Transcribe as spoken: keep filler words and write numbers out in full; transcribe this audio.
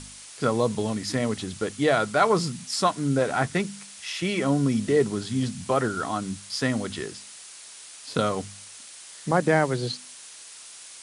because I love bologna sandwiches. But yeah, that was something that I think she only did was use butter on sandwiches. So my dad was just